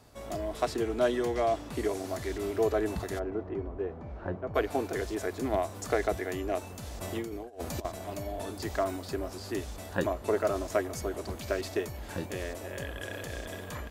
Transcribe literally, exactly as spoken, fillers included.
あの走れる内容が肥料も負ける、ロータリーもかけられるっていうので、はい、やっぱり本体が小さいっていうのは使い勝手がいいなというのを、まあ、あの実感もしてますし、はい、まあこれからの作業はそういうことを期待して、はい、えー